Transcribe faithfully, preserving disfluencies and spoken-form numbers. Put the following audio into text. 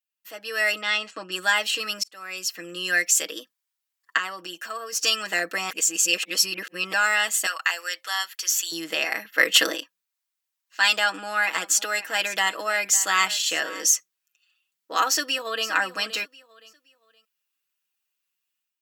February ninth, we'll be live streaming stories from New York City. I will be co-hosting with our brand Windara, so I would love to see you there virtually. Find out more at storycollider.org slash shows. We'll also be holding our winter